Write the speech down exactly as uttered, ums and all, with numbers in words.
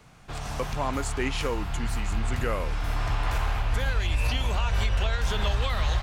The promise they showed two seasons ago. Very few hockey players in the world